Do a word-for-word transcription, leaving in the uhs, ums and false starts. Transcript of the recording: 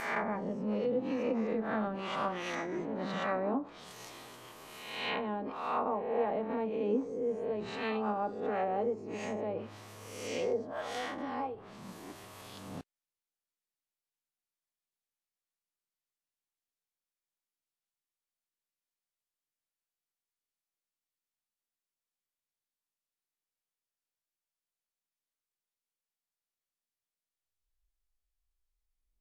It seems to be found in this tutorial. And oh yeah, if my face is like turning off red, it's because I it's night.